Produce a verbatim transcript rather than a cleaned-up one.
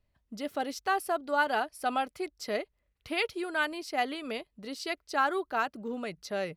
जे फरिश्तासब द्वारा समर्थित छै, ठेठ यूनानी शैलीमे दृश्यक चारू कात घुमैत छै।